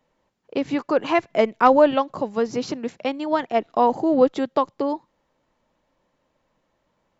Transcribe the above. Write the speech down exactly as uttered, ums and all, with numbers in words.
if you could have an hour long conversation with anyone at all who would you talk to